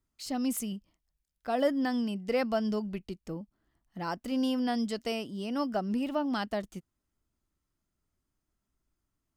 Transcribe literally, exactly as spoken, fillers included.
ಕ್ಷಮಿಸಿ, ಕಳೆದ್ ನಂಗ್ ನಿದ್ರೆ ಬಂದೋಗ್ಬಿಟಿತ್ತು. ರಾತ್ರಿ ನೀವ್ ನನ್ ಜೊತೆ ಏನೋ ಗಂಭೀರ್ವಾಗ್ ಮಾತಾಡ್ತಿದ್ರಿ.